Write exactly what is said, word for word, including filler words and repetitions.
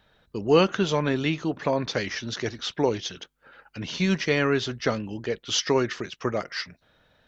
The workers on illegal plantations get exploited, and huge areas of jungle get destroyed for its production.